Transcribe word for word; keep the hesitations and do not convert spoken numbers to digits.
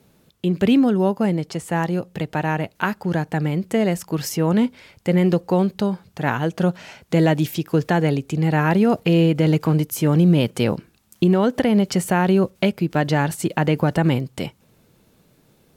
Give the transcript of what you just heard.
In primo luogo è necessario preparare accuratamente l'escursione, tenendo conto, tra l'altro, della difficoltà dell'itinerario e delle condizioni meteo. Inoltre è necessario equipaggiarsi adeguatamente.